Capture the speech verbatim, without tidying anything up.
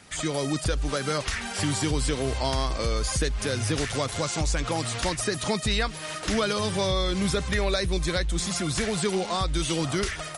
Sur WhatsApp ou Viber, c'est au zéro zéro un sept zéro trois trois cinq zéro trente-sept trente et un ou alors euh, nous appeler en live en direct aussi, c'est au zéro zéro un deux zéro deux